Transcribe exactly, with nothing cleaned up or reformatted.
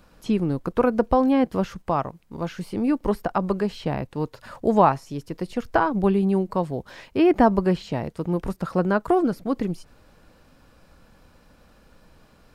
активную, которая дополняет вашу пару, вашу семью, просто обогащает. Вот у вас есть эта черта, более ни у кого. И это обогащает. Вот мы просто хладнокровно смотрим